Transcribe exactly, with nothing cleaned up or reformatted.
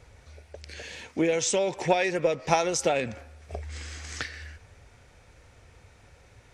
We are so quiet about Palestine.